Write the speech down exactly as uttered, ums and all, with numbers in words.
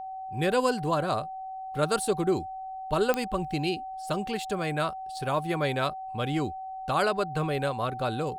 నిరవల్ ద్వారా ప్రదర్శకుడు పల్లవి పంక్తిని సంక్లిష్టమైన, శ్రావ్యమైన మరియు తాళబద్ధమైన మార్గాల్లో